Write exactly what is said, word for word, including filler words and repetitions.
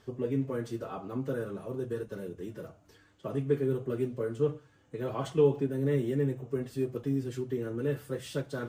Plugin points ಇದು ನಮ್ಮ ತರ ಇರಲ್ಲ, ಅವ್ರದೇ ಬೇರೆ ತರ ಇರುತ್ತೆ ಈ ತರ. ಸೊ ಅದಕ್ಕೆ ಬೇಕಾಗಿರೋ ಪ್ಲಗಿನ್ ಪಾಯಿಂಟ್ಸ್. ಯಾಕಂದ್ರೆ ಹಾಸ್ಟೆಲ್ ಹೋಗ್ತಿದ್ದಂಗೆ ಏನೇನು ಎಕ್ವಿಪ್ಮೆಂಟ್ಸ್ ಪ್ರತಿ ದಿವಸ ಶೂಟಿಂಗ್ ಆದ್ಮೇಲೆ ಫ್ರೆಶ್ ಆಗಿ ಚಾರ್ಜ್